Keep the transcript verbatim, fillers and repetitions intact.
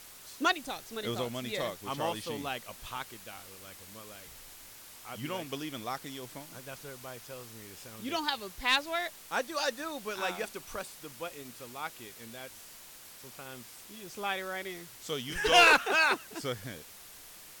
Money Talks. Money Talks. It was Talks. on Money yeah. Talks with I'm Charlie also Sheen. like a pocket dialer, like a like. I'd you don't like, believe in locking your phone? That's what everybody tells me. It sounds. You good. don't have a password? I do, I do, but like uh, you have to press the button to lock it, and that's sometimes you just slide it right in. So you go. so,